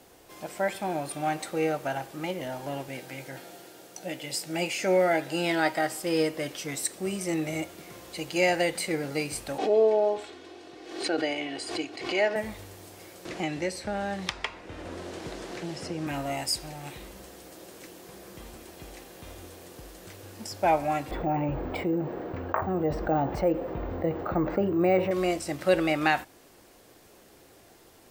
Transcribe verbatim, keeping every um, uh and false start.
The first one was one twelve, but I've made it a little bit bigger. But just make sure, again, like I said, that you're squeezing it together to release the oils so that it'll stick together. And this one, let's see my last one. It's about one twenty-two. I'm just gonna take the complete measurements and put them in my